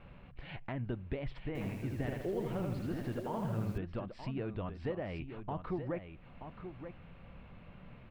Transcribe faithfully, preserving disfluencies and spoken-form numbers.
And the best thing is that all homes listed on homebid dot co dot za are correct.